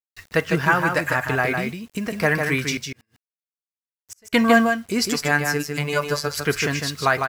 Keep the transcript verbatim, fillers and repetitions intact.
that you have with the Apple I D in the current region. Second one is to cancel any of the subscriptions like